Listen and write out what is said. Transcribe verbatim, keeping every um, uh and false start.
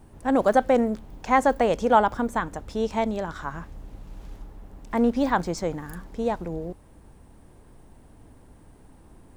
แล้วหนูก็จะเป็นแค่สเตจที่รอรับคำสั่งจากพี่แค่นี้เหรอคะอันนี้พี่ถามเฉยๆนะพี่อยากรู้